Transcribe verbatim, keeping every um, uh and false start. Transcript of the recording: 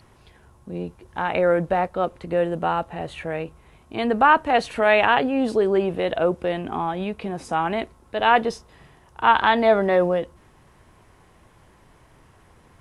we I arrowed back up to go to the bypass tray. And the bypass tray, I usually leave it open. Uh, you can assign it, but I just, I, I never know what